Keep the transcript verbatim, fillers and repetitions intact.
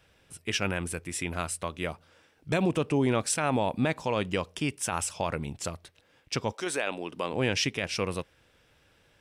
és a Nemzeti Színház tagja. Bemutatóinak száma meghaladja kétszázharmincat. Csak a közelmúltban olyan sikersorozat